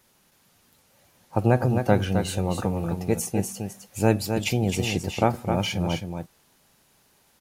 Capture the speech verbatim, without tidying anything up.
Однако мы также несем огромную ответственность за обеспечение защиты прав нашей Матери.